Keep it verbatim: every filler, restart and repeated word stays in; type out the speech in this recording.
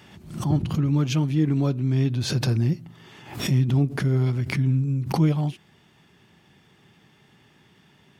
entre le mois de janvier et le mois de mai de cette année, et donc euh, avec une cohérence.